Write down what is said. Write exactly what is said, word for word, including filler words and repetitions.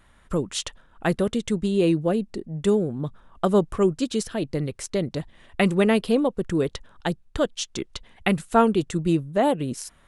approached, I thought it to be a white dome of a prodigious height and extent, and when I came up to it, I touched it, and found it to be very